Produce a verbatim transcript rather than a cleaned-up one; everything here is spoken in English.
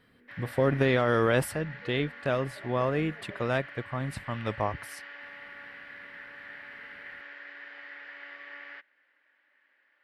Before they are arrested, Dave tells Wally to collect the coins from the box.